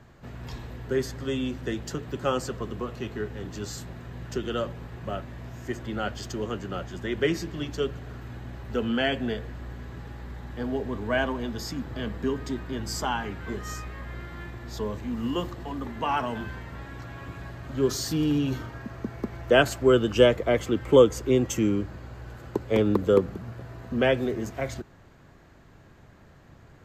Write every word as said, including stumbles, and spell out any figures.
Basically, they took the concept of the butt kicker and just took it up about fifty notches to one hundred notches. They basically took the magnet and what would rattle in the seat and built it inside this. So if you look on the bottom, you'll see that's where the jack actually plugs into, and the magnet is actually